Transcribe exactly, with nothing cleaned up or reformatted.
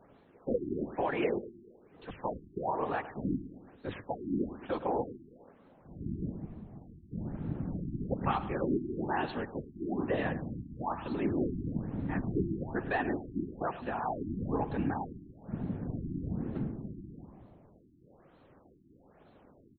forty-eight. Just like one election. Just like you took over. The popular Lazarus was dead. Possibly and prevented himself died broken mouth.